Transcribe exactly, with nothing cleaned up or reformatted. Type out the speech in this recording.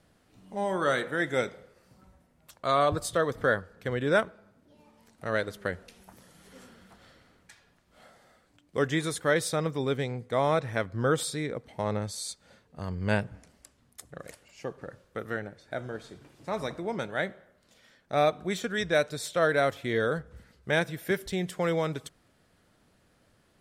All right, very good. Uh, let's start with prayer. Can we do that? Yeah. All right, let's pray. Lord Jesus Christ, Son of the living God, have mercy upon us. Amen. All right, short prayer, but very nice. Have mercy. Sounds like the woman, right? Uh, we should read that to start out here. Matthew fifteen, twenty-one to